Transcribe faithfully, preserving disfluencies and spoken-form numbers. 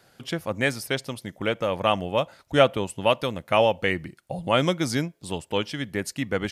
а днес се срещам с Николета Аврамова, която е основател на Кала Бейби, онлайн магазин за устойчиви детски и бебешки